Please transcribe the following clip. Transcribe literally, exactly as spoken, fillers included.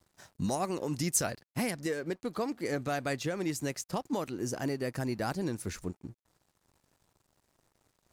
Morgen um die Zeit. Hey, habt ihr mitbekommen, bei, bei Germany's Next Topmodel ist eine der Kandidatinnen verschwunden.